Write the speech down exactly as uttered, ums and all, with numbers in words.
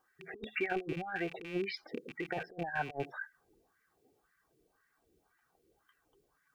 plus Pierre Legrand avec une liste des personnes à abattre.